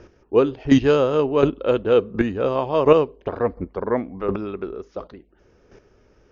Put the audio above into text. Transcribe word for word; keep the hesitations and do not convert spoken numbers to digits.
والحياء والأدب يا عرب ترم ترم بالسقيم.